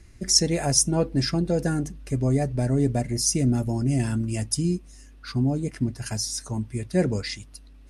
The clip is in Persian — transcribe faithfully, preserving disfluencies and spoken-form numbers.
یک سری اسناد نشان دادند که باید برای بررسی موانع امنیتی شما یک متخصص کامپیوتر باشید.